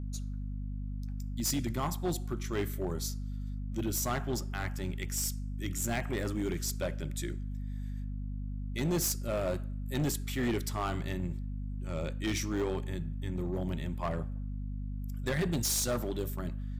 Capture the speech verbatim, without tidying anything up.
You see, the Gospels portray for us the disciples acting ex- exactly as we would expect them to. In this uh, in this period of time in uh, Israel, in, in the Roman Empire, there had been several different